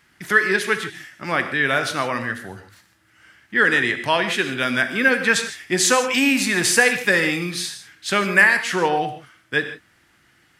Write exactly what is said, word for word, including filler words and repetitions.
Three, this what you, I'm like, dude, that's not what I'm here for. You're an idiot, Paul. You shouldn't have done that. You know, just, it's so easy to say things so natural that